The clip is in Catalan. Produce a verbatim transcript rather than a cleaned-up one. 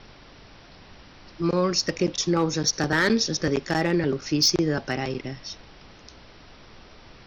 Molts d'aquests nous estadants es dedicaren a l'ofici de paraires.